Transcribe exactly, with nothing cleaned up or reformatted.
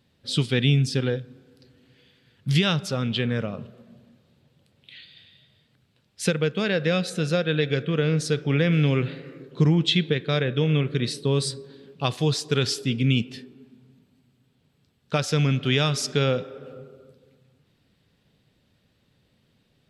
suferințele, viața în general. Sărbătoarea de astăzi are legătură însă cu lemnul crucii pe care Domnul Hristos a fost răstignit ca să mântuiască